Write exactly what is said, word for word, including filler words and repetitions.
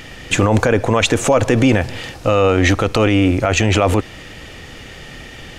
Și un om care cunoaște foarte bine uh, jucătorii ajungi la vârf.